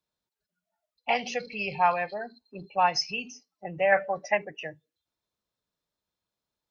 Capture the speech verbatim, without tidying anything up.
Entropy, however, implies heat and therefore temperature.